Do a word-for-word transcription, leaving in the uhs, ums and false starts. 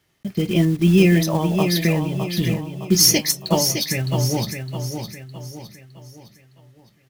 in the years all Australian, his sixth All-Australian Award.